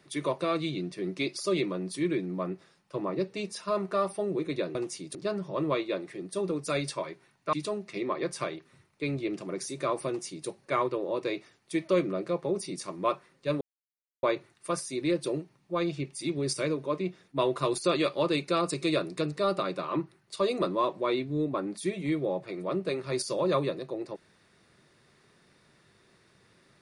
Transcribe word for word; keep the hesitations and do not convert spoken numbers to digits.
主國家依然團結，雖然民主聯盟同埋一啲參加峰會嘅人持續因捍衛人權遭到制裁，但始終企埋一齊。經驗同埋歷史教訓持續教導我哋，絕對唔能夠保持沉默，因為忽視呢一種威脅只會使到嗰啲謀求削弱我哋價值嘅人更加大膽。蔡英文話：維護民主與和平穩定係所有人嘅共同。